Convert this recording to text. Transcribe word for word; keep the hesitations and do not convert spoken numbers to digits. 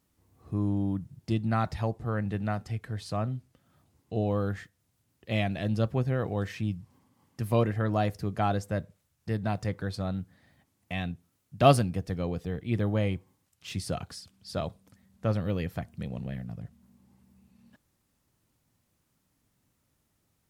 who did not help her and did not take her son, or and ends up with her, or she devoted her life to a goddess that did not take her son and doesn't get to go with her. Either way, she sucks. So it doesn't really affect me one way or another.